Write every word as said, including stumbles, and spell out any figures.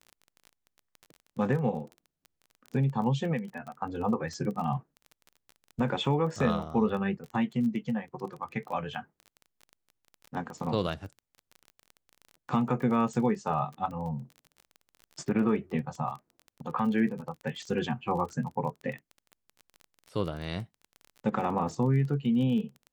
まあでも、普通に楽しめみたいな感じなんとかにするかな。なんか小学生の頃じゃないと体験できないこととか結構あるじゃん。なんかその、そうだね。感覚がすごいさ、あの、鋭いっていうかさ、あと感情豊かだったりするじゃん、小学生の頃って。そうだね。だからまあそういう時に、